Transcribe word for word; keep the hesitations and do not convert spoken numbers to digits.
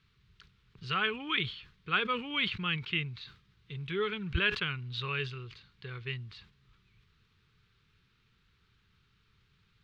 Sei ruhig, bleibe ruhig, mein Kind, in dürren Blättern säuselt der Wind.